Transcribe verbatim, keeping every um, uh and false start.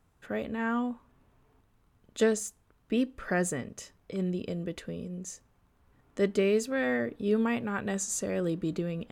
right now. Just be present in the in-betweens. The days where you might not necessarily be doing